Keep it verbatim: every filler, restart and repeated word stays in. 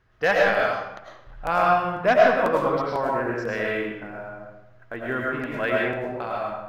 Defo. Um, Defo, for the most part, is a, uh, a European label. Uh,